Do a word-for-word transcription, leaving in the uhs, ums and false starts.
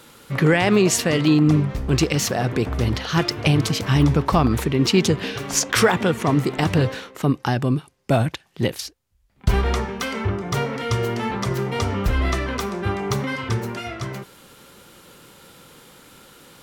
Grammys verliehen und die S W R Big Band hat endlich einen bekommen für den Titel Scrapple from the Apple vom Album Bird Lives.